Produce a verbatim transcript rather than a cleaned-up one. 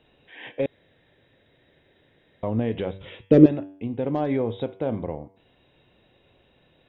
Neĝas, tamen inter majo-septembro